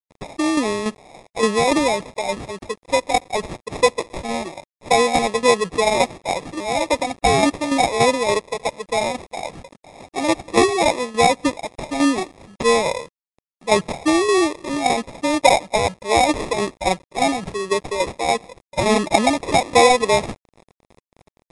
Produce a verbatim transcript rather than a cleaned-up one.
tuning a radio station to pick up a specific tuner. So you're going to hear the jazz station. You're never going to fine-tune that radio to pick up the jazz station. And it's kind of that reverting attendance do. They tune you in to that vibration of energy with your station. And I'm going to go over this